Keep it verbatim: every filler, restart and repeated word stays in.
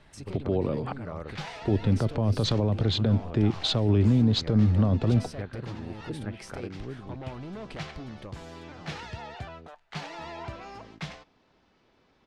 puolella. Putin tapaa tasavallan presidentti Sauli Niinistön Naantalin.